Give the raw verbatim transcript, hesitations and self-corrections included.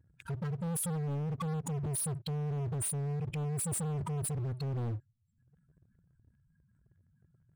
Aparte de su labor como compositor, empezó a dar clases en el conservatorio.